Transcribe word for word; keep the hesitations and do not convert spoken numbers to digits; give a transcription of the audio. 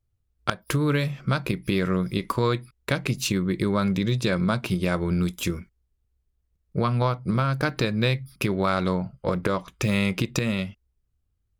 Ature ma kipito i koc ka kicibo i wang dirija ma kiyabo nucu. Wang ot ma katene kiwalo odok tenge ki tenge.